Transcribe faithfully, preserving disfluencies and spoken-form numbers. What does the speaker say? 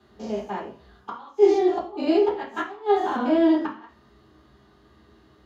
చేస్తాయి. ఆక్సిజన్‌లో వివిధ రసాయనాలు సమ్మేళనం